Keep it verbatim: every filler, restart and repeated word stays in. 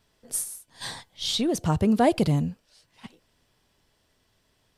She was popping Vicodin.